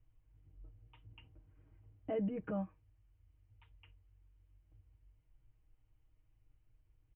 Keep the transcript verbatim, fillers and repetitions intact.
Ẹbí kan